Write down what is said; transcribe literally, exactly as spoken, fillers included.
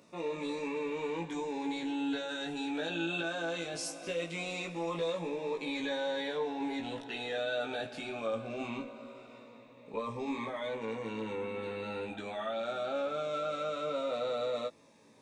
من دون الله من لا يستجيب له إلى يوم القيامة وهم وهم عن دعائهم